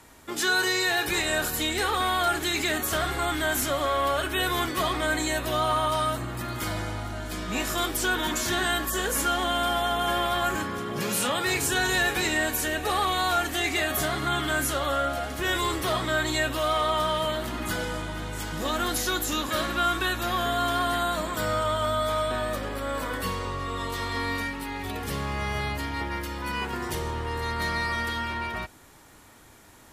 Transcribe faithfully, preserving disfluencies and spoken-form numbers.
جاریه بی اختیار دیگه تنها نذار، بمون با من یه بار، میخوام تموم شه انتظار. روزا میگذره بی اعتبار دیگه تنها نذار، بمون با من یه بار، بارون شو تو قلبم ببار.